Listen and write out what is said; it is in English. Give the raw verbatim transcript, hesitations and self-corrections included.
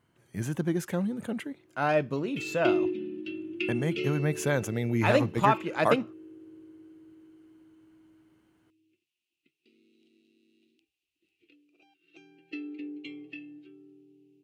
Is it the biggest county in the country? I believe so. It make it would make sense. I mean, we I have think a bigger... Popu- I our, think...